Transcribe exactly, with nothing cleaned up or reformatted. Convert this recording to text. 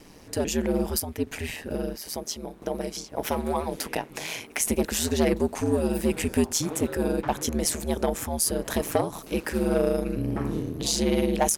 Je le ressentais plus, euh, ce sentiment, dans ma vie, enfin moins en tout cas. Que c'était quelque chose que j'avais beaucoup euh, vécu petite et que partie de mes souvenirs d'enfance euh, très forts et que euh, j'ai la